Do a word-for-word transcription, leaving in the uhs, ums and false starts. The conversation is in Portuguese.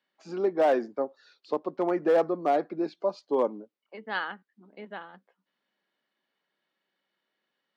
legais. Então, só para ter uma ideia do naipe desse pastor, né? Exato, exato.